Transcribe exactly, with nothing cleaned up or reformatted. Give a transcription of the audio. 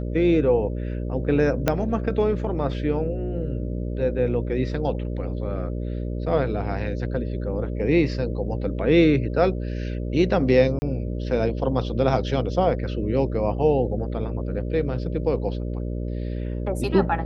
pero aunque le damos más que todo información de, de lo que dicen otros, pues, o sea, ¿sabes? Las agencias calificadoras que dicen cómo está el país y tal, y también se da información de las acciones, ¿sabes? Que subió, que bajó, cómo están las materias primas, ese tipo de cosas, pues. ¿Te Y sirve tú, para